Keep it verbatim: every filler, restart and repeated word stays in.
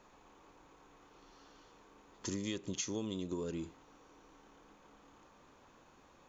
привет ничего мне не говори